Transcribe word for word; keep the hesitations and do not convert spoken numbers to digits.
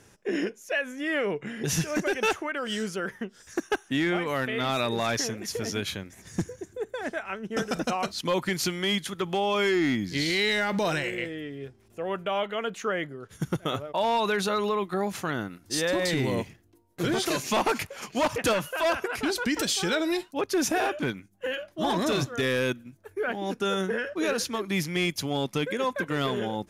Says you. You look like a Twitter user. You My are not a licensed physician. I'm here to talk. Smoking some meats with the boys. Yeah, buddy. Hey, throw a dog on a Traeger. Oh, there's our little girlfriend. Still too low. What the fuck? What the fuck? You just beat the shit out of me? What just happened? Walter's dead. Walter, we gotta smoke these meats, Walter. Get off the ground, Walter.